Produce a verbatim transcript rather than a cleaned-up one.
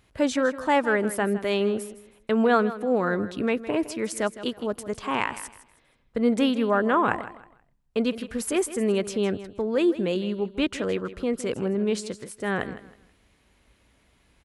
Because you are clever in some things and well-informed, you may fancy yourself equal to the task, but indeed you are not. And if you persist in the attempt, believe me, you will bitterly repent it when the mischief is done.